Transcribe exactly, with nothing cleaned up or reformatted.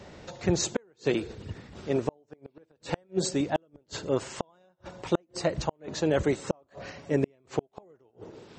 conspiracy involving the River Thames, the element of fire, plate tectonics, and every thug in the M four corridor.